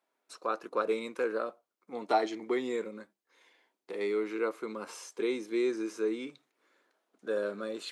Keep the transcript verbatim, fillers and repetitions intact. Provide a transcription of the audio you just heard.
às quatro e quarenta já vontade no banheiro, né? Daí hoje já fui umas três vezes aí, é, mas